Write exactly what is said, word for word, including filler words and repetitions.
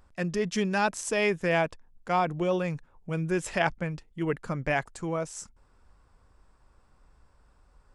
And did you not say that, God willing, when this happened, you would come back to us?